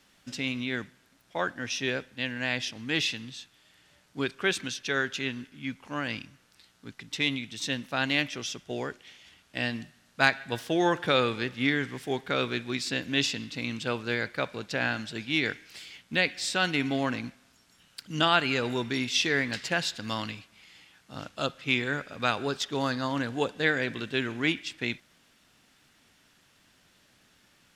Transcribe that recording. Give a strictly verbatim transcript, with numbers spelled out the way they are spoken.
seventeen-year partnership in international missions with Christmas Church in Ukraine. We continue to send financial support, and back before COVID, years before COVID, we sent mission teams over there a couple of times a year. Next Sunday morning, Nadia will be sharing a testimony uh, up here about what's going on and what they're able to do to reach people.